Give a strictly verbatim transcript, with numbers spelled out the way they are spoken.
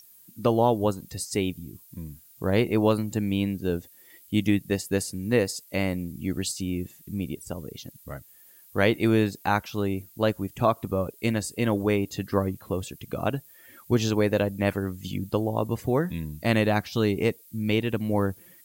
the law wasn't to save you, mm. right? It wasn't a means of you do this, this, and this, and you receive immediate salvation. Right. Right? It was actually, like we've talked about, in a, in a way to draw you closer to God, which is a way that I'd never viewed the law before. Mm. And it actually, it made it a more